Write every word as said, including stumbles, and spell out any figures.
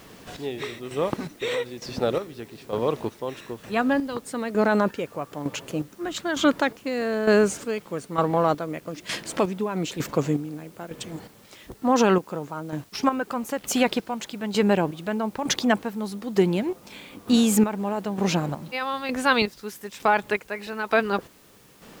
Nie jest to dużo? Bardziej coś narobić, jakichś faworków, pączków? Ja będę od samego rana piekła pączki. Myślę, że takie zwykłe, z marmoladą jakąś, z powidłami śliwkowymi najbardziej. Może lukrowane. Już mamy koncepcję, jakie pączki będziemy robić. Będą pączki na pewno z budyniem i z marmoladą różaną. Ja mam egzamin w tłusty czwartek, także na pewno